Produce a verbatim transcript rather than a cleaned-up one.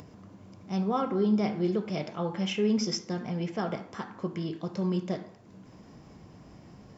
and while doing that we looked at our cashiering system and we felt that part could be automated